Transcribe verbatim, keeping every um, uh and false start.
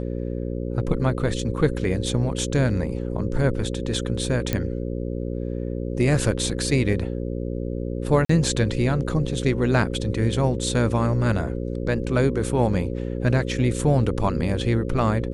I put my question quickly and somewhat sternly, on purpose to disconcert him. The effort succeeded. For an instant he unconsciously relapsed into his old servile manner, bent low before me, and actually fawned upon me as he replied,